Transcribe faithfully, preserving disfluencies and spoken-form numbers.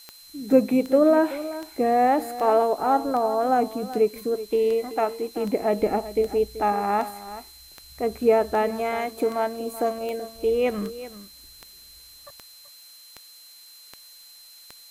Begitulah guys, kalau Arnold lagi break syuting tapi tidak ada aktivitas, kegiatannya cuma ngisengin tim.